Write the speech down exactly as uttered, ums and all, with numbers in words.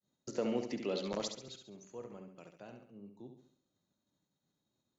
Cubes de múltiples mostres conformen per tant un cub.